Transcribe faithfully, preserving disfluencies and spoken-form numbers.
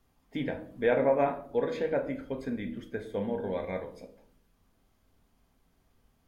Tira, beharbada horrexegatik jotzen dituzte zomorro arrarotzat.